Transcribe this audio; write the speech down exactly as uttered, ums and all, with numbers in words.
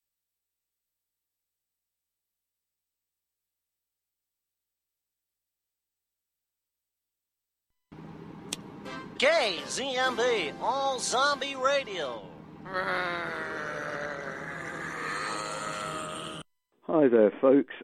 K Z M B, All Zombie Radio. Hi there, folks.